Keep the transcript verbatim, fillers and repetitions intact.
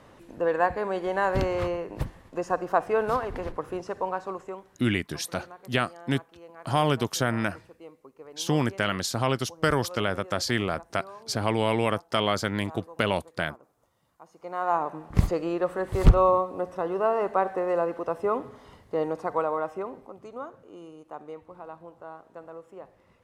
De verdad que me llena de, de satisfacción, ¿no? El que por fin se ponga solución. Ylitystä. Ja nyt hallituksen suunnitelmissa hallitus perustelee tätä sillä, että se haluaa luoda tällaisen niin kuin pelotteen. Así que nada, seguir ofreciendo nuestra ayuda de parte de la Diputación, de nuestra colaboración continua y también pues a la Junta de Andalucía.